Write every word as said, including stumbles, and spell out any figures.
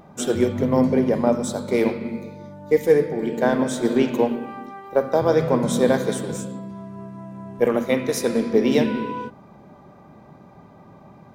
Sucedió que un hombre llamado Zaqueo, jefe de publicanos y rico, trataba de conocer a Jesús, pero la gente se lo impedía